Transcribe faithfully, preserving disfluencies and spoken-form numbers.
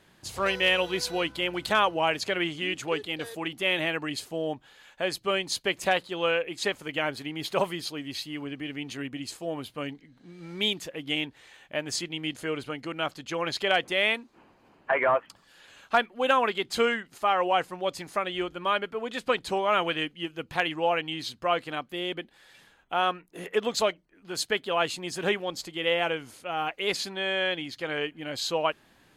It's Fremantle this weekend. We can't wait. It's going to be a huge weekend of footy. Dan Hannebery's form has been spectacular, except for the games that he missed, obviously, this year with a bit of injury, but his form has been mint again, and the Sydney midfield has been good enough to join us. G'day, Dan. Hey, guys. Hey, we don't want to get too far away from what's in front of you at the moment, but we've just been talking, I don't know whether you, the Paddy Ryder news is broken up there, but um, it looks like the speculation is that he wants to get out of uh, Essendon. He's going to, you know, cite